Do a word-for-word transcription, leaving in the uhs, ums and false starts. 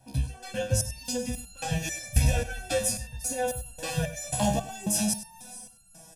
Aber